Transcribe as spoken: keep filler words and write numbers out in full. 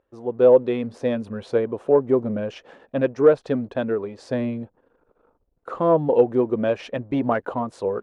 La Belle Dame Sans Mercy before Gilgamesh and addressed him tenderly, saying, "Come, O Gilgamesh, and be my consort."